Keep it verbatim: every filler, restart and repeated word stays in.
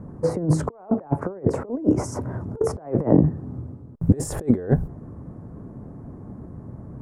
soon scrubbed after its release. Let's dive in. This figure